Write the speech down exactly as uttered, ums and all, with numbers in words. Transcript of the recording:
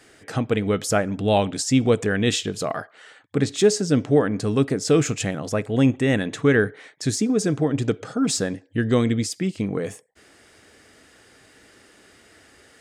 company website and blog to see what their initiatives are. But it's just as important to look at social channels like LinkedIn and Twitter to see what's important to the person you're going to be speaking with.